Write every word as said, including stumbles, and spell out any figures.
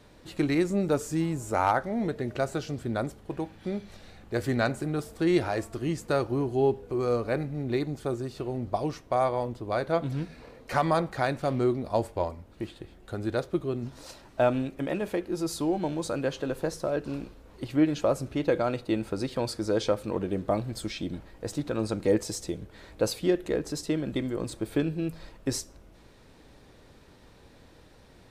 Ich habe gelesen, dass Sie sagen, mit den klassischen Finanzprodukten der Finanzindustrie, heißt Riester, Rürup, Renten, Lebensversicherung, Bausparer und so weiter, mhm. kann man kein Vermögen aufbauen. Richtig. Können Sie das begründen? Ähm, im Endeffekt ist es so, man muss an der Stelle festhalten, ich will den schwarzen Peter gar nicht den Versicherungsgesellschaften oder den Banken zuschieben. Es liegt an unserem Geldsystem. Das Fiat-Geldsystem, in dem wir uns befinden, ist